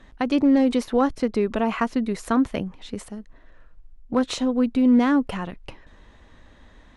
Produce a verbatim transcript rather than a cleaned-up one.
I didn't know just what to do, but I had to do something, she said. What shall we do now, Kadok?